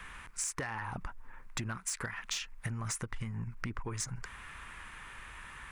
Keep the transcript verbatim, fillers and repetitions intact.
Stab, do not scratch, unless the pin be poisoned.